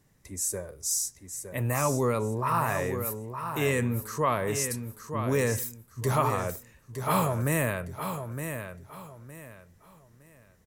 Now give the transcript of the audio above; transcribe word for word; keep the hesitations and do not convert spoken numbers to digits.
He says, he says, and now we're alive, now we're alive in Christ, in Christ with God. God. Oh man, oh man, oh man.